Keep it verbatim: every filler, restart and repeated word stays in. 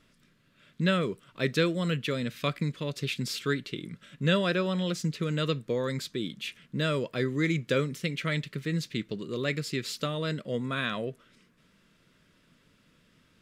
No, I don't want to join a fucking politician's street team. No, I don't want to listen to another boring speech. No, I really don't think trying to convince people that the legacy of Stalin or Mao